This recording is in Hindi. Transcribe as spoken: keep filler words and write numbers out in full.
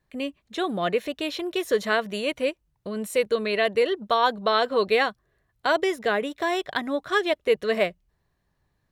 ने जो मॉडिफ़िकेशन के सुझाव दिए थे, उनसे तो मेरा दिल बाग बाग हो गया। अब इस गाड़ी का एक अनोखा व्यक्तित्व है।